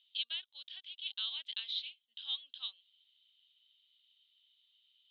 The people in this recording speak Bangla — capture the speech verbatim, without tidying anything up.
এবার কোথা থেকে আওয়াজ আসে ঢং ঢং?